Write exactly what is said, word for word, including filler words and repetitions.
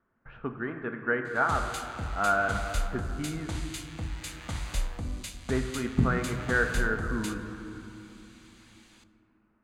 Marshall Green did a great job because uh, he's basically playing a character who's